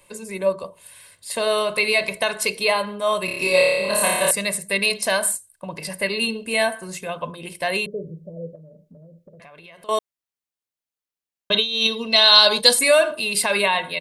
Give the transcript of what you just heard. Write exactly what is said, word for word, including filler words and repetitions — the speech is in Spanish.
No sé si loco. Yo tenía que estar chequeando de que unas habitaciones estén hechas, como que ya estén limpias, entonces yo iba con mi listadito y buscaba como, ¿no? Que abría todo. Abrí una habitación y ya había alguien.